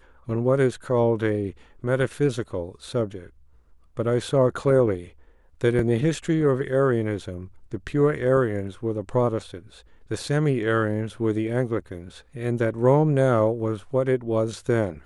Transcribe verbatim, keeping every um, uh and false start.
on what is called a metaphysical subject. But I saw clearly that in the history of Arianism, the pure Arians were the Protestants, the semi-Arians were the Anglicans, and that Rome now was what it was then.